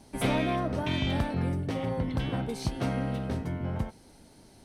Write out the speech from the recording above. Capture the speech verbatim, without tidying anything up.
空はかぐも眩しい